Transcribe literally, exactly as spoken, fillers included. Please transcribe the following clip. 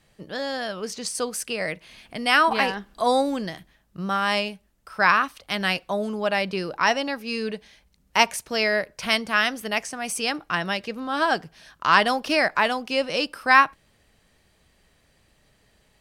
uh, was just so scared. And now yeah. I own my craft and I own what I do. I've interviewed X player ten times. The next time I see him, I might give him a hug. I don't care. I don't give a crap.